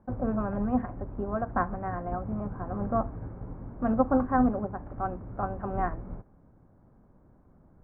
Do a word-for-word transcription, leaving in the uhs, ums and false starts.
ก็เป็นมามันไม่หายสักทีว่ารักษามานานแล้วใช่ไหมคะแล้วมันก็มันก็ค่อนข้างเป็นอุปสรรคตอนตอนทำงาน